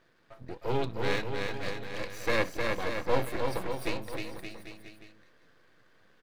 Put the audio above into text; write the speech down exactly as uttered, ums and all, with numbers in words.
The old man had said my prophets on things